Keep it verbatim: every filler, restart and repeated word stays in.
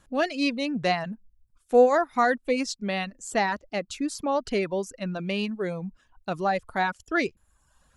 One evening, then, four hard-faced men sat at two small tables in the main room of Lifecraft three.